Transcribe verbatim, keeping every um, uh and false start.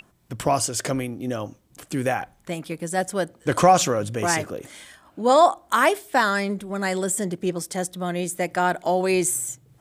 the process coming, you know, through that. Thank you, because that's what... The crossroads, basically. Right. Well, I found when I listened to people's testimonies that God always